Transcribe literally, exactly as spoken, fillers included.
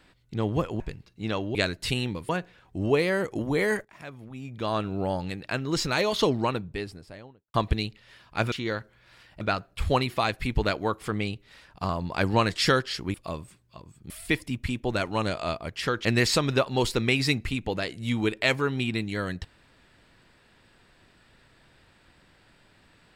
You know, what happened? You know, we got a team of what? Where where have we gone wrong? And and listen, I also run a business. I own a company. I have here about twenty-five people that work for me. Um, I run a church we, of of fifty people that run a, a church. And there's some of the most amazing people that you would ever meet in your entire